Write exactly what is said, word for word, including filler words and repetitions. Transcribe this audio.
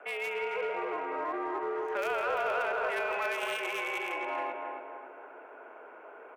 सत्यमयी